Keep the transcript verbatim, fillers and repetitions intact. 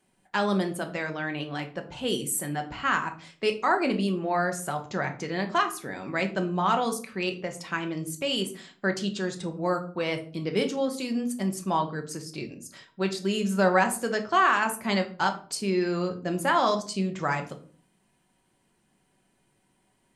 elements of their learning, like the pace and the path, they are going to be more self-directed in a classroom, right? The models create this time and space for teachers to work with individual students and small groups of students, which leaves the rest of the class kind of up to themselves to drive the